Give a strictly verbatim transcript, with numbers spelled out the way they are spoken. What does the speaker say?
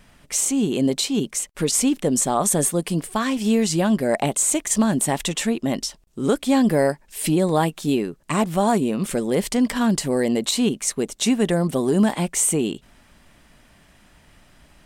C in the cheeks perceived themselves as looking five years younger at six months after treatment. Look younger, feel like you. Add volume for lift and contour in the cheeks with Juvederm Voluma X C.